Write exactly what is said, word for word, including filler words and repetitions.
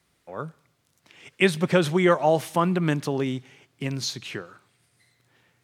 is because we are all fundamentally insecure.